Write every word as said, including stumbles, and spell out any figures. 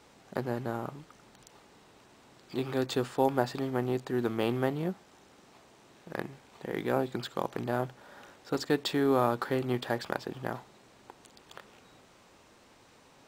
and then um, you can go to a full messaging menu through the main menu, and there you go, you can scroll up and down. So let's go to uh, create a new text message now.